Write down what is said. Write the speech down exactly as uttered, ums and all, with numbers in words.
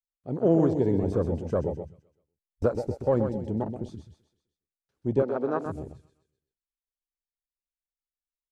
I'm always getting myself into trouble. That's the point of democracy. We don't have enough of it.